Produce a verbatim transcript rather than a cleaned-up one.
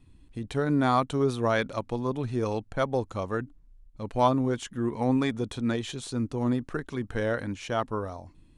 He turned now to his right up a little hill, pebble-covered, upon which grew only the tenacious and thorny prickly pear and chaparral.